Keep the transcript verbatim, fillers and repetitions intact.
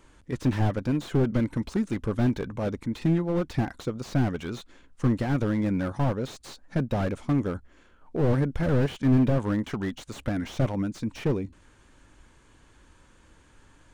its inhabitants, who had been completely prevented by the continual attacks of the savages from gathering in their harvests, had died of hunger, or had perished in endeavoring to reach the Spanish settlements in Chile.